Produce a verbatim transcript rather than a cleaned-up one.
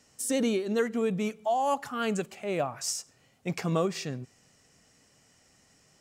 city, and there would be all kinds of chaos and commotion.